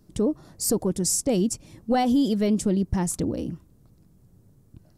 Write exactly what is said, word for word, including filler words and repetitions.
Sokoto State, where he eventually passed away.